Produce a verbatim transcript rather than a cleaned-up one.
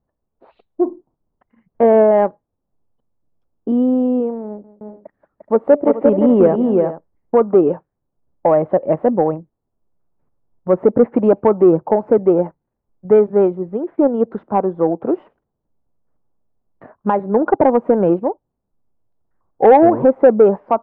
É, e você preferia poder, ó, essa, essa é boa, hein? Você preferia poder conceder desejos infinitos para os outros, mas nunca para você mesmo? Ou receber só